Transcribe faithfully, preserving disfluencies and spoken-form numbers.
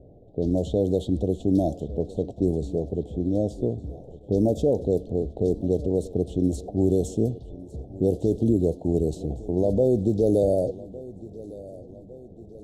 kai nuo šešiasdešimt trečių metų toks aktyvus jau krepšinės, tai mačiau, kaip, kaip Lietuvos krepšinis kūrėsi ir kaip lyga kūrėsi. Labai didelė